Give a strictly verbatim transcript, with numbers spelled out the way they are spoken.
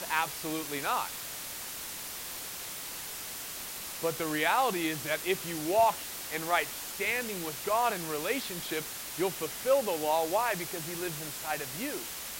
Absolutely not. But the reality is that if you walk in right standing with God in relationship, you'll fulfill the law. Why? Because he lives inside of you.